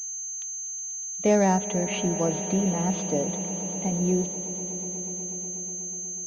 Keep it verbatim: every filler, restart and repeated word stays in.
Thereafter she was demasted and used